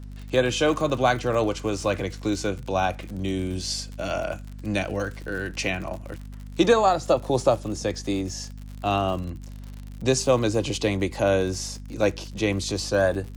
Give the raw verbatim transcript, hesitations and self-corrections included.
He had a show called The Black Journal, which was like an exclusive black news uh, network or channel. Or he did a lot of stuff, cool stuff in the sixties. Um, this film is interesting because, like James just said,